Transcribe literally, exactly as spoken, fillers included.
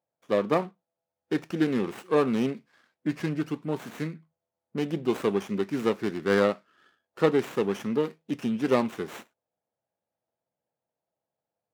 savaşlardan etkileniyoruz. Örneğin üçüncü Tutmosis'in Megiddo Savaşı'ndaki zaferi veya Kadeş Savaşı'nda ikinci Ramses.